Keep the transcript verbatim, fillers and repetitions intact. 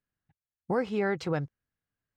We're here to empower